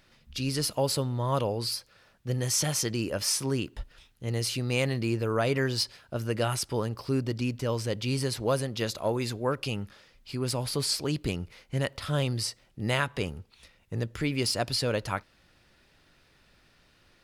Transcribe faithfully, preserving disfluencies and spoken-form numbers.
Jesus also models the necessity of sleep. In his humanity, the writers of the gospel include the details that Jesus wasn't just always working, he was also sleeping and at times napping. In the previous episode, I talked